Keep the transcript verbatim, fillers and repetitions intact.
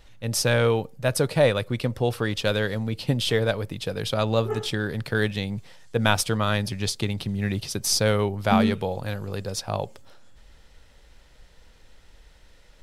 And so that's okay. Like we can pull for each other and we can share that with each other. So I love that you're encouraging the masterminds or just getting community, because it's so valuable mm-hmm. and it really does help.